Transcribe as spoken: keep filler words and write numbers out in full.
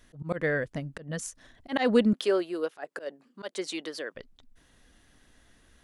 Murder, thank goodness. And I wouldn't kill you if I could, much as you deserve it.